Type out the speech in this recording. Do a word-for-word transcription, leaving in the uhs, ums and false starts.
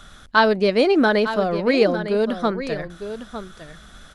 I would give any money for a real good hunter.